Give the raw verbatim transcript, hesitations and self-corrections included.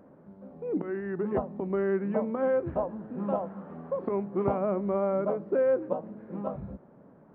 Baby, if I made you mad, something I might have said